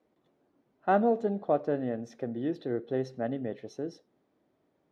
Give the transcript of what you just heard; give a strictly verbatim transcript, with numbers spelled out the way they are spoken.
Hamilton quaternions can be used to replace many matrices.